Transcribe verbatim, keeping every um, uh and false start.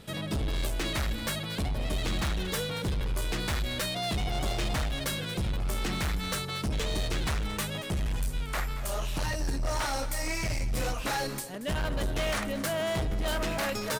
أنا مليت من جرحك